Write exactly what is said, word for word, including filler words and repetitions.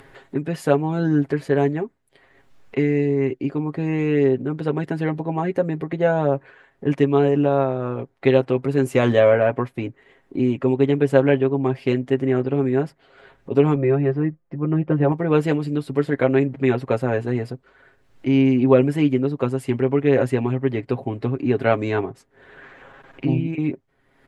empezamos el tercer año eh, y como que nos empezamos a distanciar un poco más y también porque ya el tema de la, que era todo presencial ya, ¿verdad? Por fin. Y como que ya empecé a hablar yo con más gente, tenía otros amigos, otros amigos y eso, y tipo nos distanciamos, pero igual seguíamos siendo súper cercanos y me iba a su casa a veces y eso. Y igual me seguí yendo a su casa siempre porque hacíamos el proyecto juntos y otra amiga más. Mm.